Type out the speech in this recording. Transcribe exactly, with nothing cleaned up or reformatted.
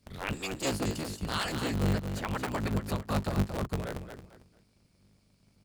Running చేసి స్నానం చేయకుండా చెమట పట్టుకుని చొక్కా చొక్కా పట్టుకున్నాడు.